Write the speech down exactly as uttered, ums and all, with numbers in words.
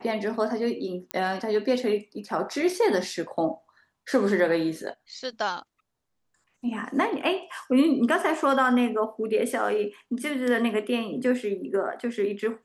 变之后，它就引呃，它就变成一条支线的时空，是不是这个意思？是的。哎呀，那你哎，我觉得你刚才说到那个蝴蝶效应，你记不记得那个电影就是一个就是一只